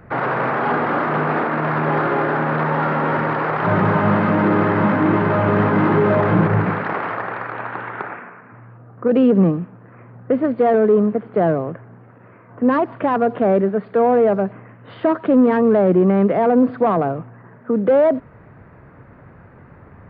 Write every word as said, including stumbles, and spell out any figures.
Good evening. This is Geraldine Fitzgerald. Tonight's cavalcade is the story of a shocking young lady named Ellen Swallow, who dared